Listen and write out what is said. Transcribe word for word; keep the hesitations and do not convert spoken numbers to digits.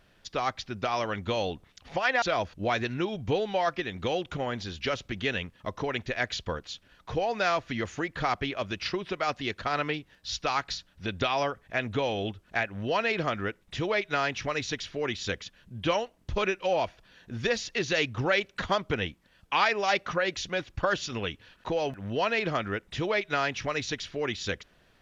stocks, the dollar, and gold. Find out yourself why the new bull market in gold coins is just beginning, according to experts. Call now for your free copy of The Truth About the Economy, Stocks, the Dollar, and Gold at one eight hundred two eight nine two six four six. Don't put it off. This is a great company. I like Craig Smith personally. Call one eight hundred two eight nine two six four six.